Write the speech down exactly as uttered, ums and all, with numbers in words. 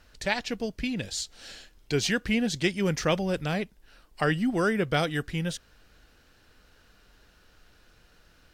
Detachable penis. Does your penis get you in trouble at night? Are you worried about your penis